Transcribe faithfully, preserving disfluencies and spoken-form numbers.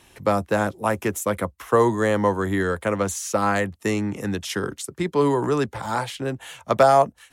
about that like it's like a program over here, kind of a side thing in the church. The people who are really passionate about